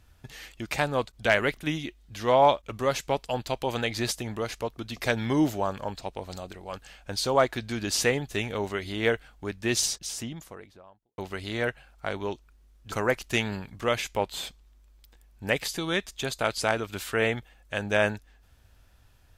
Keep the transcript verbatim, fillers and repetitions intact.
You cannot directly draw a brush pot on top of an existing brush pot, but you can move one on top of another one. And so I could do the same thing over here with this seam, for example. Over here I will do correcting brush pot next to it, just outside of the frame, and then